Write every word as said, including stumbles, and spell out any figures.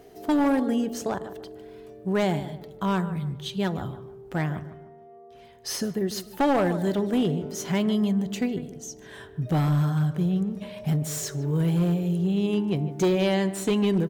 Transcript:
Four leaves left. Red, orange, yellow, brown. So there's four little leaves hanging in the trees, bobbing and swaying and dancing in the